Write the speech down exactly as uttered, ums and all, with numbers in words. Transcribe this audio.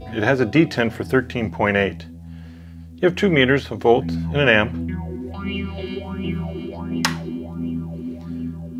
It has a D ten for thirteen point eight. You have two meters, a volt, and an amp.